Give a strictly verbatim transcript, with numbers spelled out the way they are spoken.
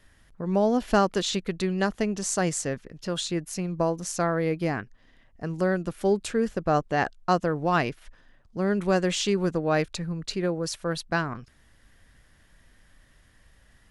Romola felt that she could do nothing decisive until she had seen Baldassare again, and learned the full truth about that other wife, learned whether she were the wife to whom Tito was first bound.